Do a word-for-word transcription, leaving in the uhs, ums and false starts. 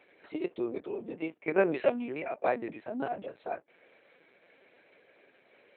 Itu gitu. Jadi kita bisa milih apa aja di sana ada saat